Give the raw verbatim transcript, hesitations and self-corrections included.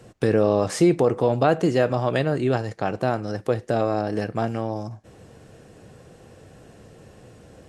Pero sí, por combate ya más o menos ibas descartando. Después estaba el hermano